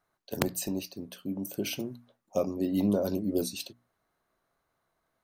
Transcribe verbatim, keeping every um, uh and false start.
Damit Sie nicht im Trüben fischen, haben wir Ihnen eine Übersicht.